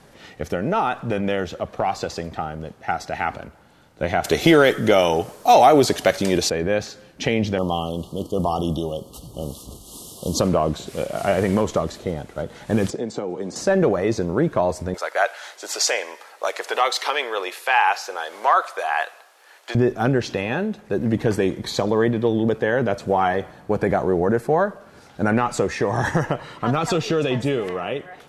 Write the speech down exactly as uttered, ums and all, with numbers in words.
If they're not, then there's a processing time that has to happen. They have to hear it, go, oh, I was expecting you to say this, change their mind, make their body do it. And, and some dogs, uh, I think most dogs can't, right? And, it's, and so in sendaways and recalls and things like that, it's the same. Like if the dog's coming really fast and I mark that, did it understand that because they accelerated a little bit there, that's why what they got rewarded for? And I'm not so sure. I'm not so sure they do, right?